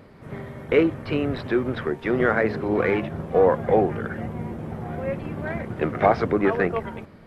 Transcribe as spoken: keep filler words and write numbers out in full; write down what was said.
eighteen students were junior high school age or older. Where do you work? Impossible, you think?